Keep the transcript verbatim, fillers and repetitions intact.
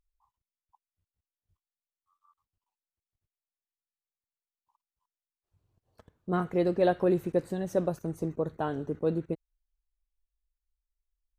Ma credo che la qualificazione sia abbastanza importante, poi dipende.